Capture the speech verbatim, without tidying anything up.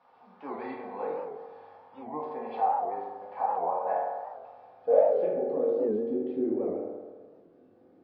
do it evenly, you will finish up with a colour like that. So that's a simple process to, to uh,